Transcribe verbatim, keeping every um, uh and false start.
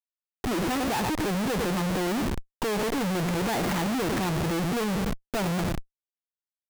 Thị giác đã thích ứng được với bóng tối, cô có thể nhìn thấy đại khái biểu cảm của đối phương, còn